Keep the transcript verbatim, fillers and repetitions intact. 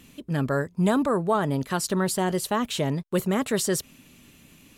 Number number one in customer satisfaction with mattresses